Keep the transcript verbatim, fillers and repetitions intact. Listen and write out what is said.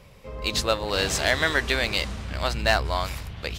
each level is. I remember doing it, and it wasn't that long, but